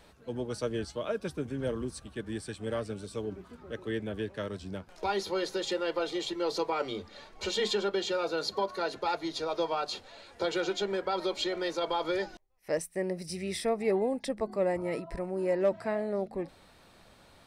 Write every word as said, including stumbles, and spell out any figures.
o błogosławieństwo, ale też ten wymiar ludzki, kiedy jesteśmy razem ze sobą jako jedna wielka rodzina. Państwo jesteście najważniejszymi osobami. Przyszliście, żeby się razem spotkać, bawić, radować. Także życzymy bardzo przyjemnej zabawy. Festyn w Dziwiszowie łączy pokolenia i promuje lokalną kulturę.